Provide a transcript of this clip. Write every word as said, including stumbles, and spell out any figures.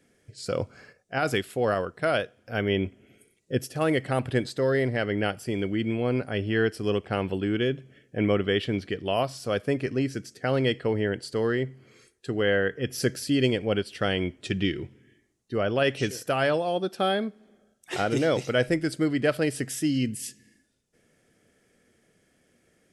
So as a four-hour cut, I mean, it's telling a competent story, and having not seen the Whedon one, I hear it's a little convoluted and motivations get lost. So I think at least it's telling a coherent story to where it's succeeding at what it's trying to do. Do I like his sure. style all the time? I don't know. But I think this movie definitely succeeds